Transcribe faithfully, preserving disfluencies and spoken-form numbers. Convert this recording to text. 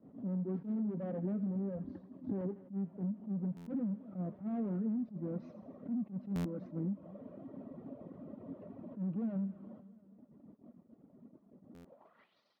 and we're doing about eleven A Fs. So we've been, we've been putting uh, power into this pretty continuously. And again,